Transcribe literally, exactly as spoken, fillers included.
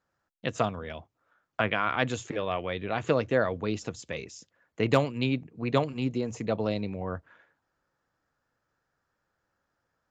It's unreal. Like, I, I just feel that way, dude. I feel like they're a waste of space. They don't need, we don't need the N C double A anymore.